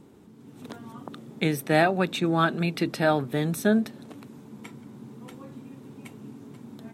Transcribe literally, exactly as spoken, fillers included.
Is that what you want me to tell Vincent?